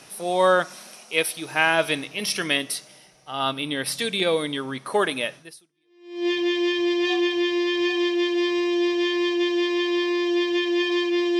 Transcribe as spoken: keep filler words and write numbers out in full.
or if you have an instrument um, in your studio and you're recording it. This would